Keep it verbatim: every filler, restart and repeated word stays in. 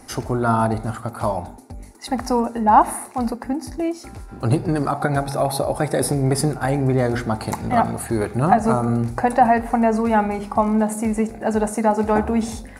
schokoladig nach Kakao. Es schmeckt so laff und so künstlich. Und hinten im Abgang habe ich es auch so auch recht, da ist ein bisschen eigenwilliger Geschmack hinten ja. dran geführt. Ne? Also ähm, könnte halt von der Sojamilch kommen, dass die sich, also dass die da so doll durch